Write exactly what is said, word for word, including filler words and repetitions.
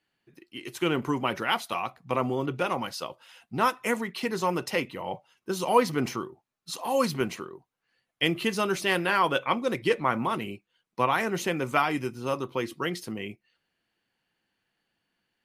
it's going to improve my draft stock, but I'm willing to bet on myself. Not every kid is on the take, y'all. This has always been true. This has always been true. And kids understand now that I'm going to get my money, but I understand the value that this other place brings to me.